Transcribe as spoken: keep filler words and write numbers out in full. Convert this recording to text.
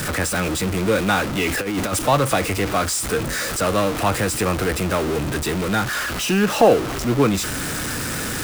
Podcast 按五星评论。那也可以到 Spotify、K K Box 等找到 Podcast 地方都可以听到我们的节目。那之后，如果你